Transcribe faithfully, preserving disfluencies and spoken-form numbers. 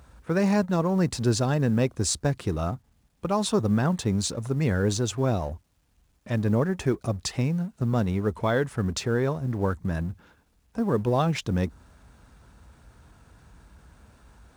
for they had not only to design and make the specula, but also the mountings of the mirrors as well. And in order to obtain the money required for material and workmen, they were obliged to make